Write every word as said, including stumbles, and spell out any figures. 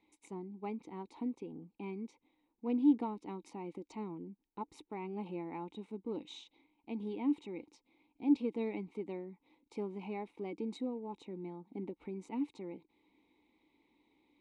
son went out hunting, and, when he got outside the town, up sprang a hare out of a bush, and he after it, and hither and thither, till the hare fled into a water-mill, and the prince after it.